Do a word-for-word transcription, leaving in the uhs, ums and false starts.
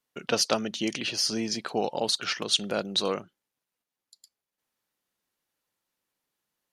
dass damit jegliches Risiko ausgeschlossen werden soll.